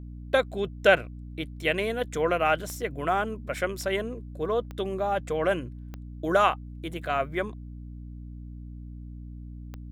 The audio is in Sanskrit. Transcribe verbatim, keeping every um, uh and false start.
ओट्टकूत्तर् इत्यनेन चोळराजस्य गुणान् प्रशंसयन् कुलोत्तुङ्गा चोळन् उळा इति काव्यम्